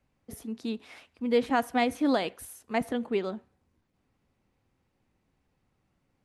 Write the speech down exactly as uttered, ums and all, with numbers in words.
assim, que, que me deixasse mais relax, mais tranquila.